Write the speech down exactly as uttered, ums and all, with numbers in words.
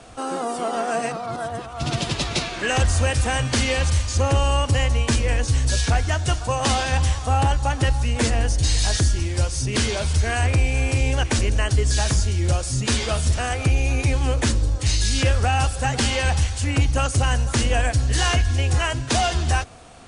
Blood, sweat and tears, so many years. The cry of the poor fall upon the fears. A serious, serious crime. In a this a serious, serious time. Year after year, treat us unfair. Lightning and thunder.